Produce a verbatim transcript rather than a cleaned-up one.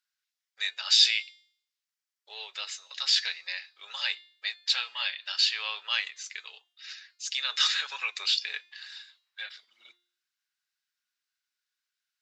ね、梨を出すのは確かにね、うまい。めっちゃうまい。梨はうまいですけど、好きな食べ物として、ね、フルー